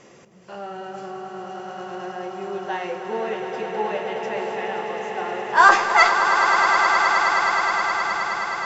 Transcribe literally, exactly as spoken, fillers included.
Uh, you like go and keep go and then try to find out about stuff.